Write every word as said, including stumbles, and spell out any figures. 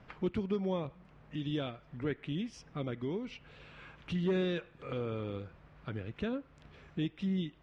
Autour de moi, il y a Greg Keith, à ma gauche, qui est euh, américain et qui